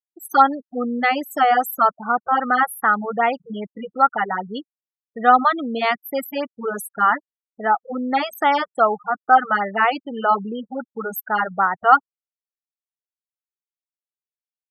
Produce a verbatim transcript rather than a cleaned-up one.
सन् उन्नाइस सय सतहत्तरमा सामुदायिक नेतृत्वका लागि रमन म्याग्सेसे पुरस्कार र उन्नाइस सय चौहत्तरमा राइट लवलिहुड पुरस्कारबाट